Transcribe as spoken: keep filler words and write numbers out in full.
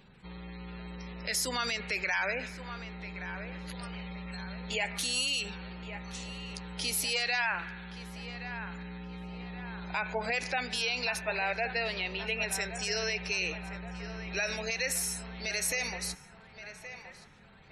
Es sumamente grave, sumamente grave, sumamente grave. Y aquí, y aquí quisiera, quisiera, quisiera acoger también las palabras de doña Emilia en el sentido de que las mujeres merecemos, merecemos